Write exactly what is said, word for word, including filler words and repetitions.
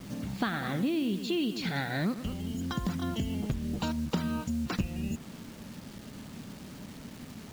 法律剧场。